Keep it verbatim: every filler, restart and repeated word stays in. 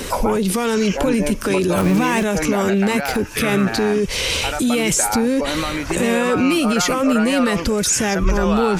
hogy valami politikailag váratlan, meghökkentő, ijesztő, mégis ami Németországban volt